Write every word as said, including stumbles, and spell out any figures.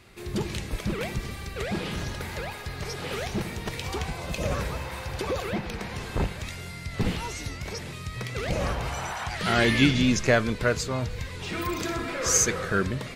Alright, G G's Captain Pretzel. Sick Kirby.